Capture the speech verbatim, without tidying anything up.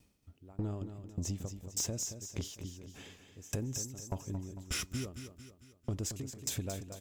langer und intensiver Prozess, wirklich die Essenz auch in mir zu spüren. Und das klingt jetzt vielleicht